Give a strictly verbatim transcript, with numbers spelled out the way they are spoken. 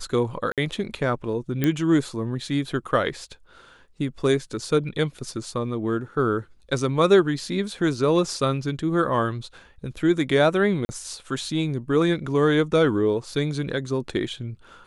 Damascus, our ancient capital, the New Jerusalem, receives her Christ. He placed a sudden emphasis on the word her. As a mother receives her zealous sons into her arms, and through the gathering mists, foreseeing the brilliant glory of thy rule, sings in exultation,